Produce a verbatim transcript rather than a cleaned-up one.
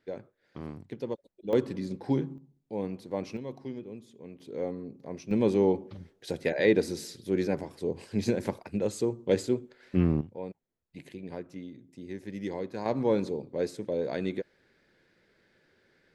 Ja. Mhm. Gibt aber Leute, die sind cool und waren schon immer cool mit uns und ähm, haben schon immer so gesagt, ja, ey, das ist so, die sind einfach so, die sind einfach anders so, weißt du? Mhm. Und die kriegen halt die, die Hilfe, die die heute haben wollen, so, weißt du, weil einige